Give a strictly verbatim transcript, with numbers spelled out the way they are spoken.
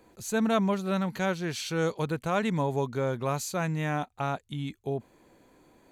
Semra, možda da nam kažeš o detaljima ovog glasanja, a i o